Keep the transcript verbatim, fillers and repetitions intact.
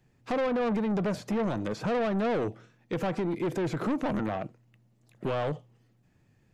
How do I know I'm getting the best deal on this? How do I know if I can, if there's a coupon or not? Well,